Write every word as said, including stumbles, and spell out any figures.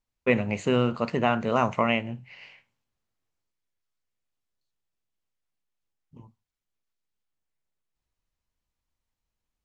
Quên là ngày xưa có thời gian tớ làm frontend ấy. Ừ.